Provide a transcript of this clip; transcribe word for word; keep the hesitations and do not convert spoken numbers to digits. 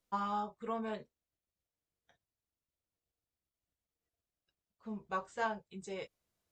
아, 그러면, 그럼 막상 이제